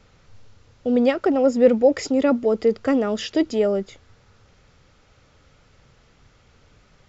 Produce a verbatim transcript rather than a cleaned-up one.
У меня канал sberbox не работает канал что делать